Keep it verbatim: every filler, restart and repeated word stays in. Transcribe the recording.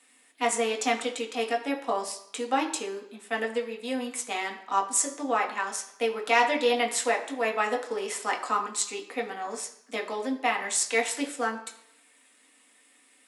as they attempted to take up their posts two by two in front of the reviewing stand opposite the White House, they were gathered in and swept away by the police like common street criminals, their golden banners scarcely flung